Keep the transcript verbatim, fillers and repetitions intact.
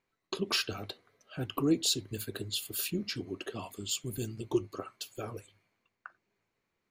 Kluckstadt had great significance for future woodcarvers within the Gudbrand Valley.